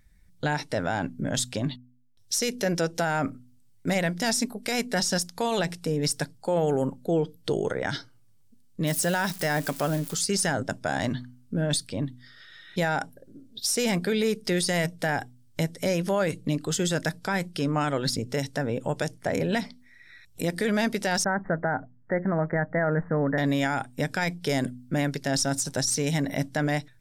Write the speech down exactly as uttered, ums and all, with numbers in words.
lähtevään myöskin. Sitten tota, meidän pitäisi niinku kehittää sellaista kollektiivista koulun kulttuuria, niin että se lähtee aika paljon niinku sisältäpäin myöskin. Ja siihen kyllä liittyy se, että et ei voi niinku sysätä kaikkiin mahdollisiin tehtäviin opettajille. Ja kyllä meidän pitää satsata teknologiateollisuuden ja, ja kaikkien meidän pitää satsata siihen, että me